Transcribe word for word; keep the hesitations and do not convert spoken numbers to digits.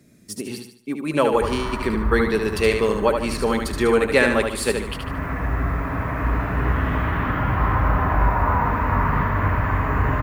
He's, he's, we know what he can bring to the table and what he's going to do. And again, like you said, you can't